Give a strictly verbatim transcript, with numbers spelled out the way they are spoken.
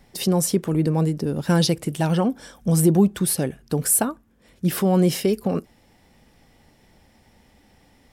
financier pour lui demander de réinjecter de l'argent, on se débrouille tout seul. Donc ça, il faut en effet qu'on...